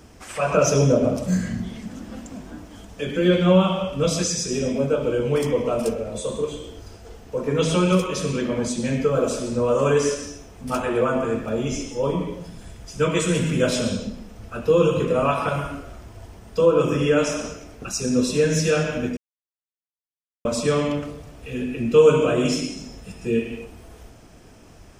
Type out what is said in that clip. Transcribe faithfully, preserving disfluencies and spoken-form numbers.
Falta la segunda parte. El premio NOVA, no sé si se dieron cuenta, pero es muy importante para nosotros, porque no solo es un reconocimiento a los innovadores más relevantes del país hoy, sino que es una inspiración a todos los que trabajan todos los días haciendo ciencia, investigación en todo el país, este,